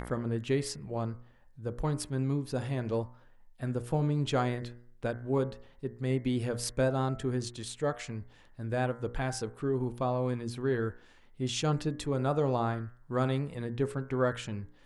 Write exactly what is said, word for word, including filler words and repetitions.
from an adjacent one, the pointsman moves a handle, and the foaming giant that would, it may be, have sped on to his destruction, and that of the passive crew who follow in his rear, is shunted to another line, running in a different direction,